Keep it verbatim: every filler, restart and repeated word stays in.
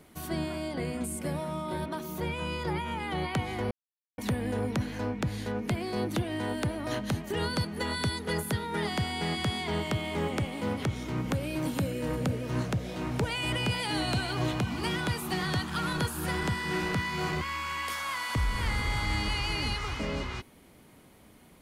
Feelings go, am I feeling through, been through, through the darkness and rain. With you, with you, now it's not all the same.